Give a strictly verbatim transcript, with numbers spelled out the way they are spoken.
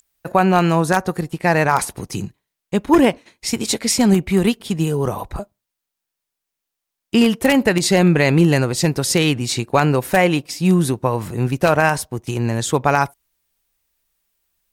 quando hanno osato criticare Rasputin. Eppure si dice che siano i più ricchi di Europa. Il trenta dicembre millenovecentosedici, quando Felix Yusupov invitò Rasputin nel suo palazzo